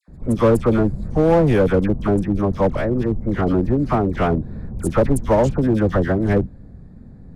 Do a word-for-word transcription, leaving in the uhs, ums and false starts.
in Deutschland vorher, damit man sich noch darauf einrichten kann und hinfahren kann. Das hat es zwar auch schon in der Vergangenheit